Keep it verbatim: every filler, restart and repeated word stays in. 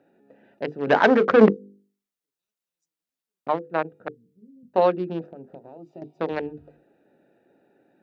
Es wurde angekündigt, Ausland können Vorliegen von Voraussetzungen